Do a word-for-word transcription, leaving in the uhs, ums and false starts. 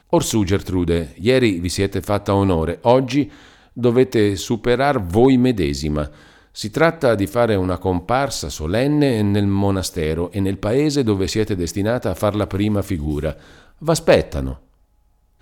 Orsù Gertrude, ieri vi siete fatta onore, oggi dovete superar voi medesima. Si tratta di fare una comparsa solenne nel monastero e nel paese dove siete destinata a far la prima figura. V'aspettano.